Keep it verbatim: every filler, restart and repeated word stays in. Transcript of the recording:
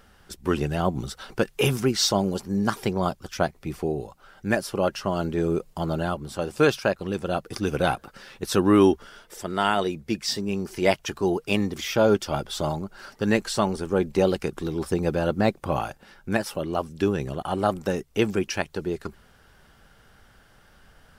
brilliant albums, but every song was nothing like the track before. And that's what I try and do on an album. So the first track on Live It Up is Live It Up. It's a real finale, big singing, theatrical, end of show type song. The next song's a very delicate little thing about a magpie. And that's what I love doing. I love the, every track to be a